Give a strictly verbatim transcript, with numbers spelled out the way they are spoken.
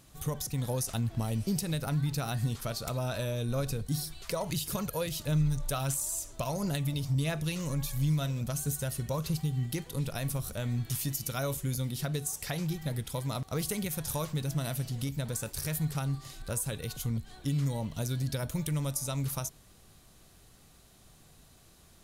Props gehen raus an meinen Internetanbieter an. Nee, Quatsch. Aber äh, Leute, ich glaube, ich konnte euch ähm, das Bauen ein wenig näher bringen und wie man, was es da für Bautechniken gibt und einfach ähm, die vier zu drei Auflösung. Ich habe jetzt keinen Gegner getroffen, aber ich denke, ihr vertraut mir, dass man einfach die Gegner besser treffen kann. Das ist halt echt schon enorm. Also die drei Punkte nochmal zusammengefasst.